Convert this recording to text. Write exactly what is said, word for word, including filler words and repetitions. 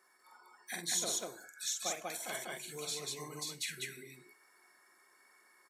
And so, despite the fact that he was a Roman centurion,